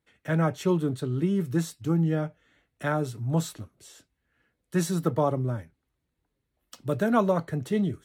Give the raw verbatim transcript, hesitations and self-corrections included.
and our children to leave this dunya as Muslims. This is the bottom line. But then Allah continues,